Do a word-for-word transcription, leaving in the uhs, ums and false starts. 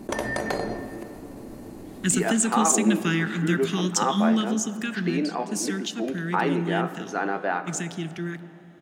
as a physical signifier of their call to all levels of government to search the Prairie Green landfill. Executive Director.